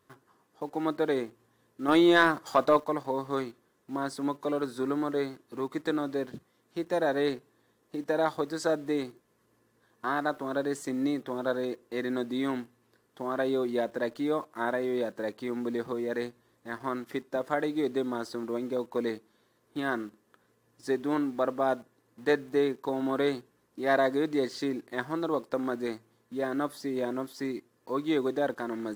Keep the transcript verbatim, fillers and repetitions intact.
हुकुमतरे नैया हतकल हो होई मासुमक्कलर जुलुमरे रुकिते नदेर हितारा रे हितारा हयतो सादे आरा तुम्हारा रे सिन्नी तुम्हारा रे एरिनो दियुम तुम्हारा यो यात्रा कियो आरा यो यात्रा कियुम बोले हो यारे এখন ফিত্তা ফাড়ি গিয়ে দে মাসুম রোহিঙ্গা কলে হিয়ান জেদুন বরবাদ দে দে কোমরে ইয়ার আগে দিয়েছিল এখনের ওয়াক্ত মাঝে ইয়া নফসি ইয়া নফসি ওগিয়ে গোদার কানুন